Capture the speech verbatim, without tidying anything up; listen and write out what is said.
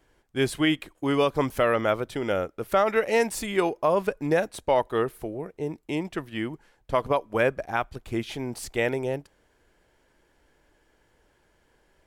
This week, we welcome Farah Mavatuna, the founder and C E O of NetSparker, for an interview. Talk about web application scanning and